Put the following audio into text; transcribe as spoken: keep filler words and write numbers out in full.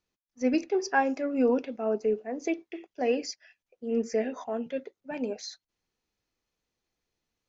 The victims are interviewed about the events that took place in the haunted venues.